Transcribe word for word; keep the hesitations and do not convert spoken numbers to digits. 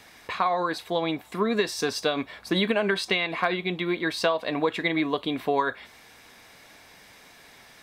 power is flowing through this system so you can understand how you can do it yourself and what you're going to be looking for.